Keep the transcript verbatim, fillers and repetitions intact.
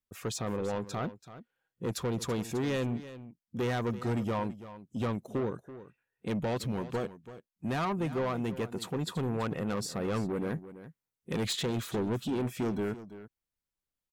the first time in a long time in twenty twenty-three, and they have a good young young core in Baltimore. But now they go out and they get the twenty twenty-one N L Cy Young winner in exchange for rookie infielder